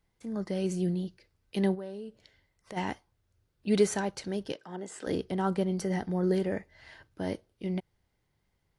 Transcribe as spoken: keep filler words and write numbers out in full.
single day is unique in a way that you decide to make it, honestly, and I'll get into that more later. But you're